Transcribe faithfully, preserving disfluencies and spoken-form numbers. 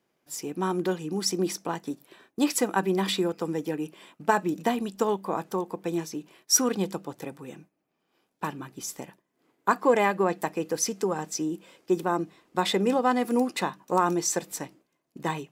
Mám dlhy, musím ich splatiť. Nechcem, aby naši o tom vedeli. Babi, daj mi toľko a toľko peňazí. Súrne to potrebujem. Pán magister, ako reagovať v takejto situácii, keď vám vaše milované vnúča láme srdce? Daj